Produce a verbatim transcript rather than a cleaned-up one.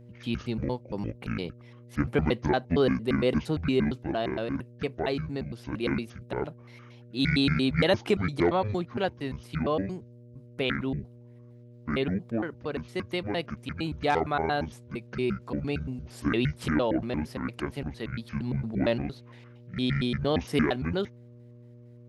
muchísimo, como que siempre me trato de, de ver esos videos para ver qué país me gustaría visitar. Y, y vieras que me llama mucho la atención Perú. Perú por, por ese tema de que tienen llamas, de que comen ceviche, o menos se me que hacen ceviches muy buenos. Y, y no sé, al menos